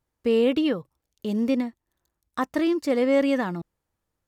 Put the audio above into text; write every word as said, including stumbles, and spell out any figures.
പേടിയോ? എന്തിന്? അത്രയും ചെലവേറിയതാണോ?